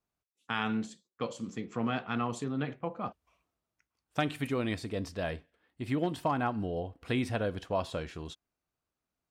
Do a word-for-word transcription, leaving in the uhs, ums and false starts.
and got something from it, and I'll see you on the next podcast. Thank you for joining us again today. If you want to find out more, please head over to our socials.